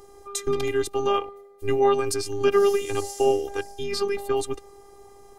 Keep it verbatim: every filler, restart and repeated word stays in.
Two meters below, New Orleans is literally in a bowl that easily fills with